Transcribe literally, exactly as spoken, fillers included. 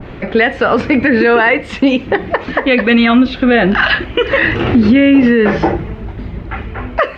Kletsen als ik er zo uitzie. Ja, ik ben niet anders gewend. Jezus.